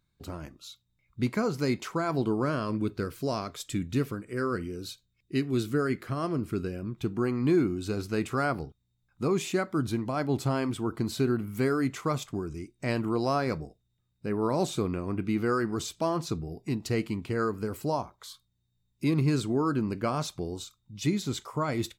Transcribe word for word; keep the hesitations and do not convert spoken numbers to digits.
times. Because they traveled around with their flocks to different areas, it was very common for them to bring news as they traveled. Those shepherds in Bible times were considered very trustworthy and reliable. They were also known to be very responsible in taking care of their flocks. In his word in the Gospels, Jesus Christ